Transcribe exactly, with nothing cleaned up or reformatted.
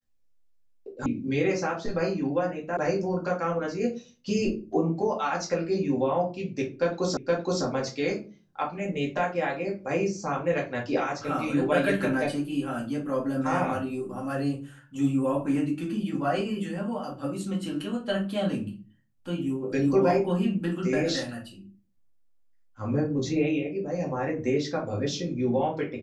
मेरे हिसाब से भाई युवा नेता भाई वो उनका काम होना चाहिए कि उनको आजकल के युवाओं की दिक्कत को दिक्कत को समझ के अपने नेता के आगे भाई सामने रखना कि आजकल हाँ, के उन्हें युवा ये प्रकट करना दिक्कत। चाहिए कि हाँ ये प्रॉब्लम है हाँ, हमारे यु, हमारे जो युवाओं को, ये क्योंकि युवाएं जो है वो भविष्य में चल के वो तरक्कियां लेंगी। तो यु, बिल्कुल युवाओं भाई। को ही बिल्कुल पहले देश रहना चाहिए। हमें मुझे यही है कि भाई हमारे देश का भविष्य युवाओं पे टिक